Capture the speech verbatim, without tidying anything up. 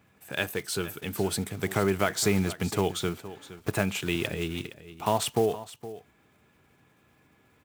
for ethics of enforcing the COVID vaccine. There's been talks of potentially a passport